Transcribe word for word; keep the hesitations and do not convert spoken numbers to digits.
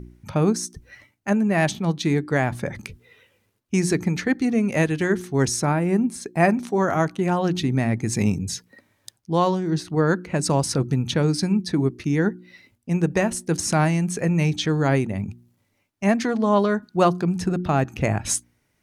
Post and the National Geographic. He's a contributing editor for Science and for Archaeology magazines. Lawler's work has also been chosen to appear in the Best of Science and Nature Writing. Andrew Lawler, welcome to the podcast.